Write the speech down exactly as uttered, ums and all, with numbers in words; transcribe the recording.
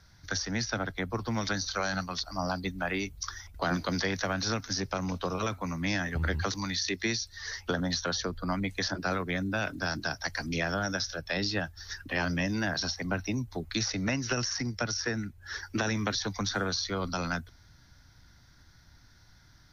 pessimista perquè porto molts anys treballant amb, els, amb l'àmbit marí, quan, com t'he dit abans, és el principal motor de l'economia. Jo crec que els municipis i l'administració autonòmica i central haurien de, de, de, de canviar d'estratègia. Realment s'està invertint poquíssim, menys del cinc per cent de la inversió en conservació de la natura